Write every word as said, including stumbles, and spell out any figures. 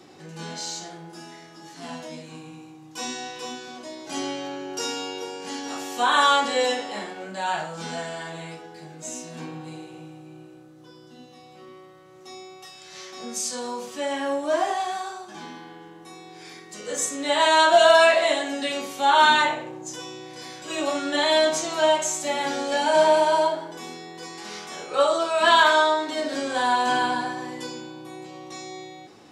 the mission of happy. I'll find it and I'll let it consume me. And so farewell to this never-ending fight. We were meant to extend love and roll around in the light.